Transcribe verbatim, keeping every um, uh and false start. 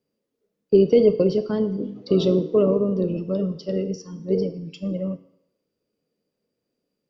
Iri tegeko rishya kandi rije gukuraho urundi rujijo rwari mu cyari risanzwe rigenga imicungire y'umutungo